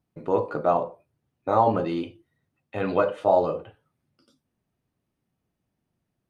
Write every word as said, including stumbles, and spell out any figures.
book about Malmedy and what followed.